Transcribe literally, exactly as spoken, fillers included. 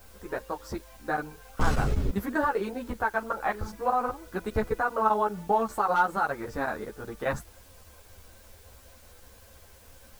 tidak toksik dan halal. Di video hari ini kita akan mengeksplor ketika kita melawan bos Salazar guys ya, yaitu request.